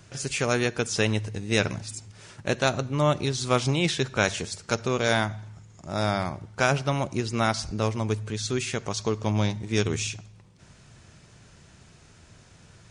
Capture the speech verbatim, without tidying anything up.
человека ценит верность. Это одно из важнейших качеств, которое э, каждому из нас должно быть присуще, поскольку мы верующие.